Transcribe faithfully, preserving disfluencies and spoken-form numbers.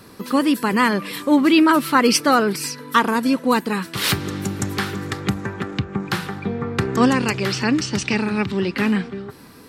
El Codi Penal. Obrim el Faristols a Ràdio quatre. Hola, Raquel Sans, Esquerra Republicana.